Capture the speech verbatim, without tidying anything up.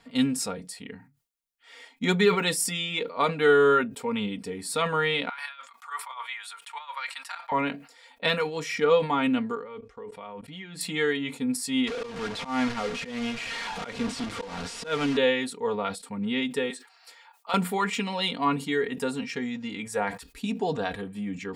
insights here. You'll be able to see under twenty-eight day summary, I have a profile views of twelve. I can tap on it and it will show my number of profile views here. You can see over time how it changed. I can see for last seven days or last twenty-eight days. Unfortunately, on here, it doesn't show you the exact people that have viewed your